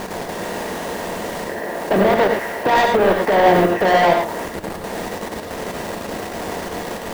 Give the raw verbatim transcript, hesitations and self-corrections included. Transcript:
Another fabulous guy on the trail.